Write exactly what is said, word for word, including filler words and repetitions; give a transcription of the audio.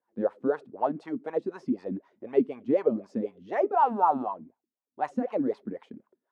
their first one two finish of the season and making J-Bone say J-Bone. My second race prediction.